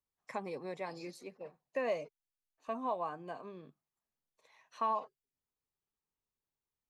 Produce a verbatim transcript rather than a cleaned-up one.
看看有没有这样的一个机会。对，很好玩的，嗯。好。